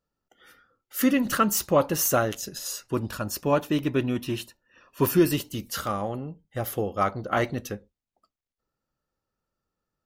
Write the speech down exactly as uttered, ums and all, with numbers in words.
Für den Transport des Salzes wurden Transportwege benötigt, wofür sich die Traun hervorragend eignete.